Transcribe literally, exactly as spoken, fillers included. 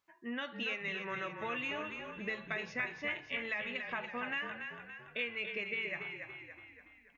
No tiene el monopolio del paisaje en la vieja zona henequenera.